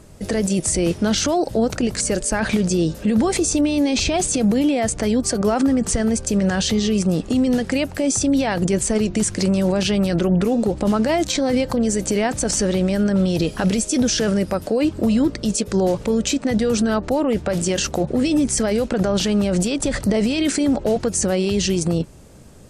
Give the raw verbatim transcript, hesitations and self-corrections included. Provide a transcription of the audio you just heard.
традицией, нашел отклик в сердцах людей. Любовь и семейное счастье были и остаются главными ценностями нашей жизни. Именно крепкая семья, где царит искреннее уважение друг к другу, помогает человеку не затеряться в современном мире, обрести душевный покой, уют и тепло, получить надежную опору и поддержку, увидеть свое продолжение в детях, доверив им опыт своей жизни.